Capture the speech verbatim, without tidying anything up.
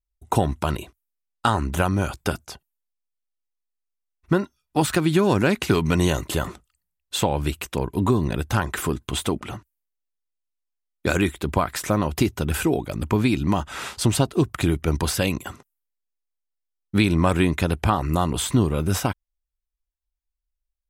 Company. Andra mötet. Men vad ska vi göra i klubben egentligen? Sa Viktor och gungade tankfullt på stolen. Jag ryckte på axlarna och tittade frågande på Vilma som satt uppkrupen på sängen. Vilma rynkade pannan och snurrade sakta.